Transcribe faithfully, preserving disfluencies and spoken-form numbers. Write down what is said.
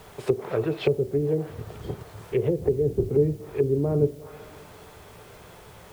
So I just shot a pigeon. It hit against the tree and the man